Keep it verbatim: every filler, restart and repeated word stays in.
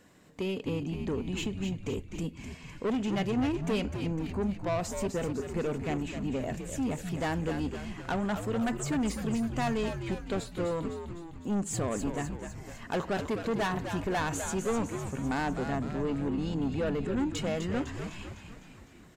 e di dodici quintetti, originariamente eh, composti per, per organici diversi, affidandoli a una formazione strumentale piuttosto insolita. Al quartetto d'archi classico, formato da due violini, viola e violoncello,